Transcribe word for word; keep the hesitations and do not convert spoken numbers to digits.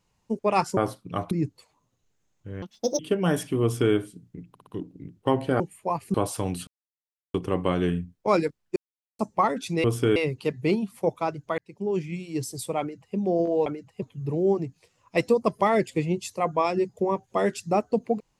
um coração Faz a- bonito. é. E o que mais que você. Qual que é a situação do seu trabalho aí? Olha, essa parte, né, Você. é, que é bem focada em parte de tecnologia, sensoramento remoto, sensoramento remoto, drone. Aí tem outra parte que a gente trabalha com a parte da topografia.